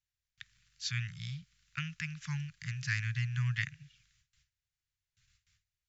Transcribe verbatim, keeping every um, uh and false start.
Xuân Ý, Ân Tinh Phong and Zainuddin Nordin.